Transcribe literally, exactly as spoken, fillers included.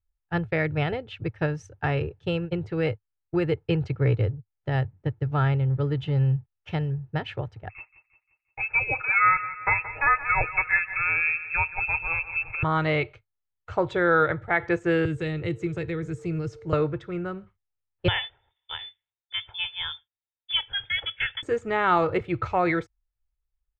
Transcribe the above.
unfair advantage because I came into it with it integrated that that divine and religion can mesh well together. Shamanic culture and practices, and it seems like there was a seamless flow between them. Yeah. This is now if you call yourself